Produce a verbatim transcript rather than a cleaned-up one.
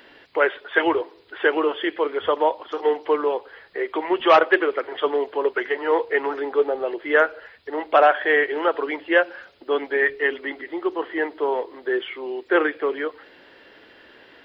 Pues seguro, seguro sí, porque somos somos un pueblo eh, con mucho arte, pero también somos un pueblo pequeño en un rincón de Andalucía, en un paraje, en una provincia donde el veinticinco por ciento de su territorio